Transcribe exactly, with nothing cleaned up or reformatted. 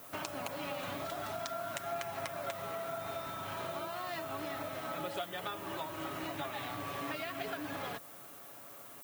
係咪上面一班落落嚟啊？係啊，喺上面。